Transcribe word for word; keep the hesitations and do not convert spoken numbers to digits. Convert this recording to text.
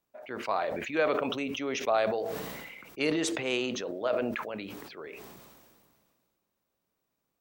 chapter five. If you have a complete Jewish Bible, it is page eleven twenty-three.